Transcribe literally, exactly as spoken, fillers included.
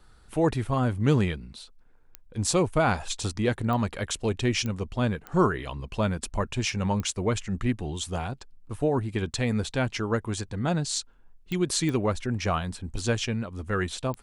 forty-five millions. And so fast does the economic exploitation of the planet hurry on the planet's partition amongst the Western peoples that, before he could attain the stature requisite to menace, he would see the Western giants in possession of the very stuff